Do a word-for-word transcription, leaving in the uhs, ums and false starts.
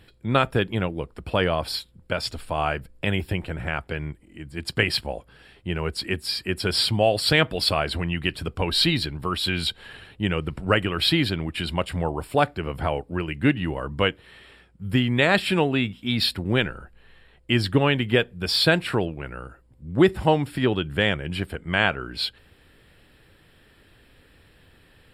Not that, you know, look, the playoffs, best of five, anything can happen. It's, it's baseball. You know, it's it's it's a small sample size when you get to the postseason versus, you know, the regular season, which is much more reflective of how really good you are. But the National League East winner is going to get the Central winner with home field advantage, if it matters,